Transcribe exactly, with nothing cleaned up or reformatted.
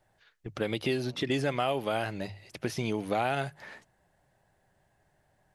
E o problema é que eles utilizam mal o V A R, né? Tipo assim, o V A R